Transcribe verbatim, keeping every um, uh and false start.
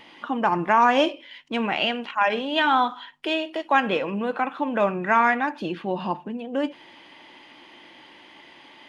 không đòn roi ấy, nhưng mà em thấy ờ, cái cái quan điểm nuôi con không đòn roi nó chỉ phù hợp với những đứa